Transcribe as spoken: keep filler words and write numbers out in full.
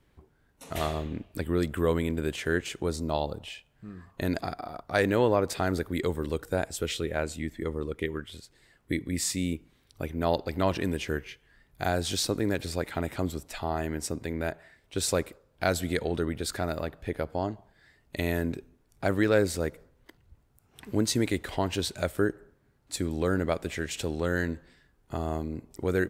um, like really growing into the church was knowledge. Hmm. And I, I know a lot of times like we overlook that, especially as youth, we overlook it. We're just, we, we see like knowledge, like knowledge in the church as just something that just like kind of comes with time, and something that just like, as we get older, we just kind of like pick up on. And I realized like once you make a conscious effort to learn about the church, to learn, um, whether